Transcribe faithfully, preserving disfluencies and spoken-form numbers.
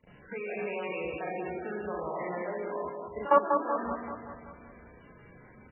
creating like truthful and relatable. It's also